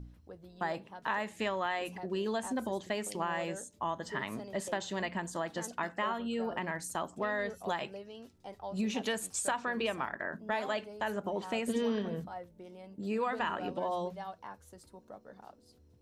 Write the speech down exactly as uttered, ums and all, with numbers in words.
Like, I feel like we listen to bold-faced lies all the time, especially when it comes to like just our value and our self-worth. Like, you should just suffer and be a martyr, right? Like, that is a bold-faced lie. You are valuable. Without access to a proper house.